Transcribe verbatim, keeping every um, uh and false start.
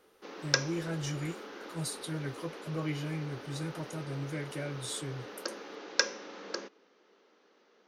Les Wurundjeri constituent le groupe aborigène le plus important de Nouvelle-Galles du Sud.